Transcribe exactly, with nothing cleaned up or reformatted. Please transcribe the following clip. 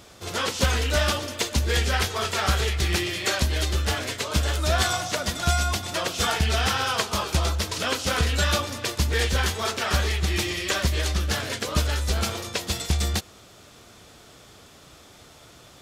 Não chore não, veja quanta alegria dentro da recordação. Não chore não, não chore não, vovó. Não chore não, veja quanta alegria dentro da recordação.